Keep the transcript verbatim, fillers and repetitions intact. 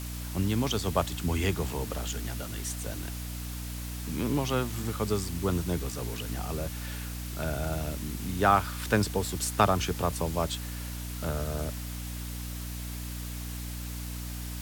On nie może zobaczyć mojego wyobrażenia danej sceny. Może wychodzę z błędnego założenia, ale e, ja w ten sposób staram się pracować. E,